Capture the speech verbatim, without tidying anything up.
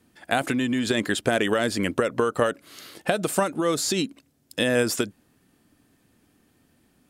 Afternoon news anchors Patty Rising and Brett Burkhart had the front row seat as the